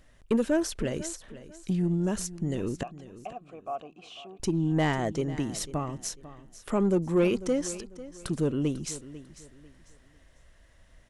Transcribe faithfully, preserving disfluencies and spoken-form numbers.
In the first place, you must know that everybody is shooting mad in these parts, from the greatest to the least.